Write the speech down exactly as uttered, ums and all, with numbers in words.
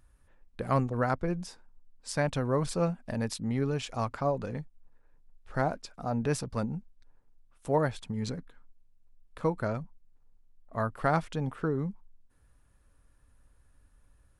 Down the Rapids, Santa Rosa and its mulish alcalde, Pratt on discipline, forest music, Coca, our craft and crew,